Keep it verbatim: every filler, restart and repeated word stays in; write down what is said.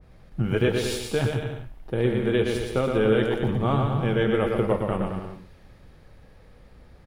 Vreste. De vresta, det er kona nede i bratte bakkene.